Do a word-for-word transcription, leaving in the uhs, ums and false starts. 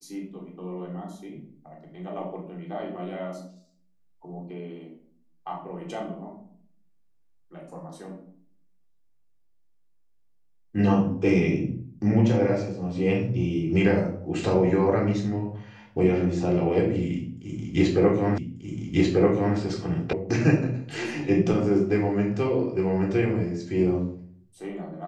requisitos y todo lo demás, sí, para que tengas la oportunidad y vayas como que aprovechando, ¿no? La información. No, eh, muchas gracias más bien. Y mira, Gustavo, yo ahora mismo voy a revisar la web y, y- y espero que aún, y, y espero que aún estés conectado. Sí, sí, Entonces, de momento, de momento yo me despido. sí, adelante.